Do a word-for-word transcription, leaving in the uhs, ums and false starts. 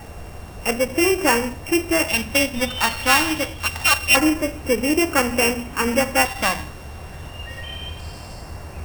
At the same time, Twitter and Facebook are trying to attract audiences to video content on their platform.